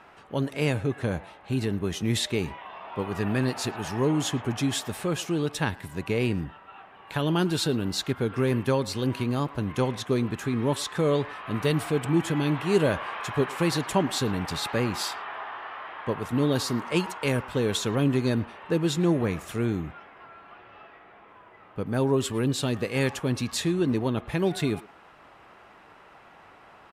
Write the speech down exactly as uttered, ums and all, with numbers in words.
On air hooker Hayden Wisniewski, but within minutes it was Rose who produced the first real attack of the game. Callum Anderson and skipper Graham Dodds linking up, and Dodds going between Ross Curl and Denford Mutamangira to put Fraser Thompson into space. But with no less than eight Ayr players surrounding him, there was no way through. But Melrose were inside the Ayr twenty-two and they won a penalty of